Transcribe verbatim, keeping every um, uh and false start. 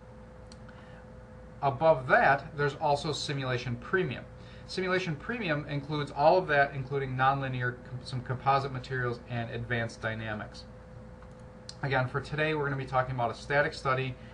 Above that, there's also Simulation Premium. Simulation Premium includes all of that, including nonlinear, some composite materials, and advanced dynamics. Again, for today, we're going to be talking about a static study